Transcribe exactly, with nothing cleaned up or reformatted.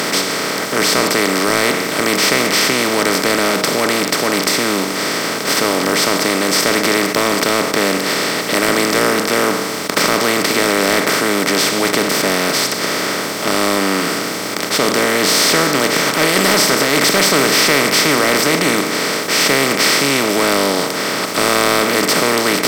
or something, right? I mean, Shang-Chi would have been a twenty twenty-two film or something instead of getting bumped up, and and I mean they're they're cobbling together that crew just wicked fast. Um, so there is certainly, I mean, and that's the thing, especially with Shang-Chi, right? If they do Shang-Chi well, um, and totally